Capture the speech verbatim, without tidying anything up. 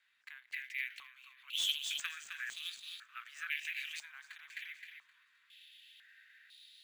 tieto sú celé celé a vyzerajú tak rôzne nakryvky.